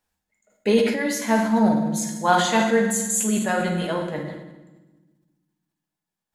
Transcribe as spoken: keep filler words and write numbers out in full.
Bakers have homes while shepherds sleep out in the open.